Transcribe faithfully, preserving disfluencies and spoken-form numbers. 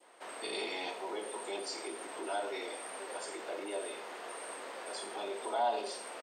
eh, Roberto Kelsi, el titular de, de la Secretaría de Asuntos Electorales,